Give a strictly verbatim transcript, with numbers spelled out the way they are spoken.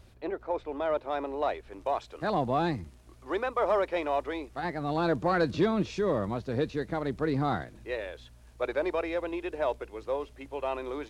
Intercoastal Maritime and Life in Boston. Hello, boy. Remember Hurricane Audrey? Back in the latter part of June, sure. Must have hit your company pretty hard. Yes. But if anybody ever needed help, it was those people down in Louisiana.